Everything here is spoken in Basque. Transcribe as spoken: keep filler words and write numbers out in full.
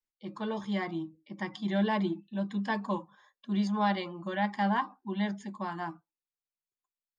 ekologiari eta kirolari lotutako turismoaren gorakada ulertzekoa da.